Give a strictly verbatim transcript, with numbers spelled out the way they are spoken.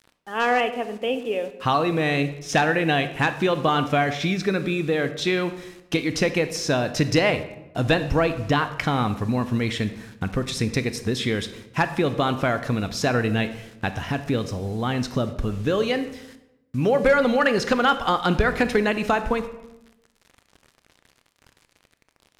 All right, Kevin, thank you. Holly May, Saturday night, Hatfield Bonfire. She's going to be there too. Get your tickets uh, today, eventbrite dot com, for more information on purchasing tickets to this year's Hatfield Bonfire coming up Saturday night at the Hatfields Lions Club Pavilion. More Bear in the Morning is coming up uh, on Bear Country ninety-five point